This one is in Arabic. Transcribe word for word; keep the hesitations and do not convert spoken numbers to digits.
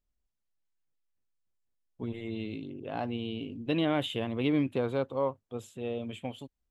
ويعني الدنيا ماشية، يعني بجيب امتيازات اه بس مش مبسوط